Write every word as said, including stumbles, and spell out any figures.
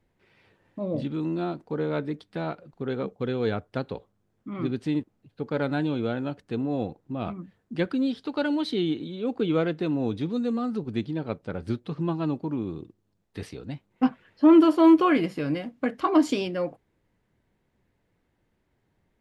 自分がこれができた、これが、これをやったと。で、別に人から何を言われなくても、まあ、逆に人からもしよく言われても、自分で満足できなかったらずっと不満が残るですよね。あ、そんとその通りですよね。やっぱり魂の